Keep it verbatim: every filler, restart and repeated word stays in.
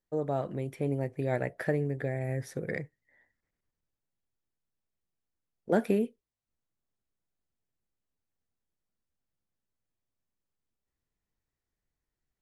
All about maintaining like the yard, like cutting the grass or lucky.